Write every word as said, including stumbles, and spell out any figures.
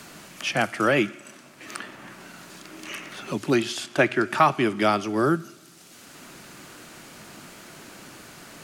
chapter eight. So please take your copy of God's Word